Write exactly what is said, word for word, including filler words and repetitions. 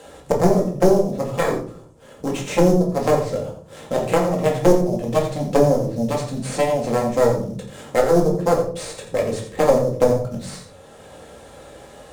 The boy builds of hope, which chill the possessor, like Germany has written to distant doors and distant scenes of enjoyment, are all eclipsed by this pillar of darkness.